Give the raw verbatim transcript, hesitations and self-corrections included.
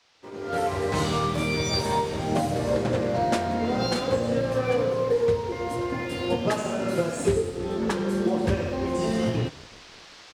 On passe à la basse.